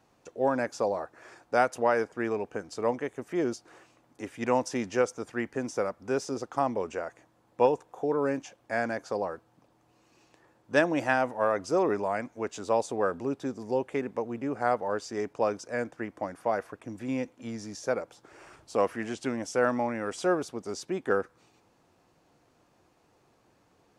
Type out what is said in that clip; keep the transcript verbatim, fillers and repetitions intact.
or an X L R. That's why the three little pins. So don't get confused if you don't see just the three pin setup. This is a combo jack, both quarter inch and X L R. Then we have our auxiliary line, which is also where our Bluetooth is located, but we do have R C A plugs and three point five for convenient, easy setups. So if you're just doing a ceremony or a service with a speaker,